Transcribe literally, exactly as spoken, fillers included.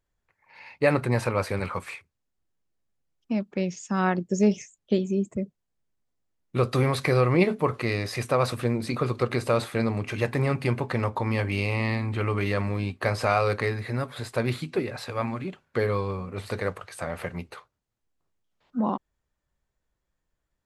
Ya no tenía salvación el Jofi. Qué pesar. Entonces, ¿qué hiciste? Lo tuvimos que dormir porque sí estaba sufriendo, sí dijo el doctor que estaba sufriendo mucho. Ya tenía un tiempo que no comía bien, yo lo veía muy cansado de que dije, no, pues está viejito, ya se va a morir, pero resulta que era porque estaba enfermito. Wow.